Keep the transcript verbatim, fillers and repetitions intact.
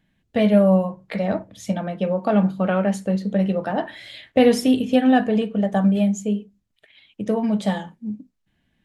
Pero creo, si no me equivoco, a lo mejor ahora estoy súper equivocada, pero sí, hicieron la película también, sí, y tuvo mucha,